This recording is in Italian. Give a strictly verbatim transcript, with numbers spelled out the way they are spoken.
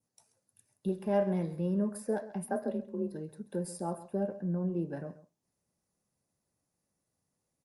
Il kernel Linux è stato ripulito di tutto il software non libero.